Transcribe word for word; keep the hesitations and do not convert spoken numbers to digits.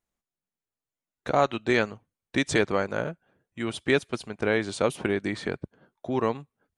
Kādu dienu, ticiet vai nē, jūs piecpadsmit reizes apspriedīsiet, kuram